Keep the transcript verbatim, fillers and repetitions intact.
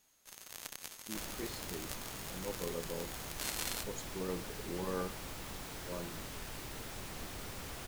Steve Christie, a novel about post-World War One.